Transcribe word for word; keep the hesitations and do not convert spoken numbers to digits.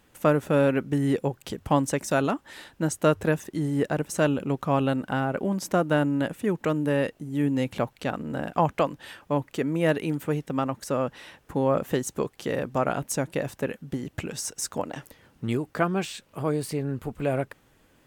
för, för bi- och pansexuella. Nästa träff i R F S L-lokalen är onsdag den fjortonde juni klockan arton. Och mer info hittar man också på Facebook, bara att söka efter Bi plus Skåne. Newcomers har ju sin populära